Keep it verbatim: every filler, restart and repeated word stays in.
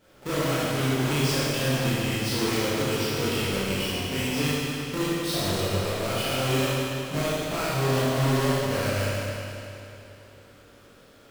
Kormánykörű részek csendékén szórja a vörös költségvetés pénzét, hogy szavazatokat vásárolja, majd pár hónap múlva bevet.